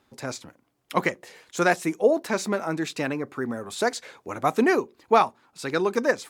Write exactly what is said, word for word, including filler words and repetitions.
Testament. Okay, so that's the Old Testament understanding of premarital sex. What about the New? Well, let's take a look at this.